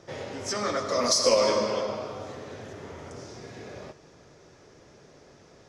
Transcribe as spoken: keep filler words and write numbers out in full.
Iniziamo una, una storia.